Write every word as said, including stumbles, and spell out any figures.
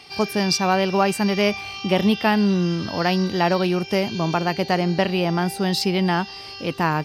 jotzen Sabadelgoa izan ere, Gernikan orain laurogei urte bombardaketaren berri eman zuen sirena eta